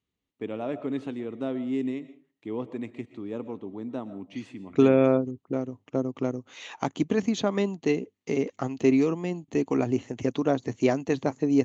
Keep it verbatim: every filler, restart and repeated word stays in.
pero a la vez con esa libertad viene que vos tenés que estudiar por tu cuenta muchísimos temas. Claro, claro, claro, claro. Aquí precisamente, eh, anteriormente con las licenciaturas, decía antes de hace diez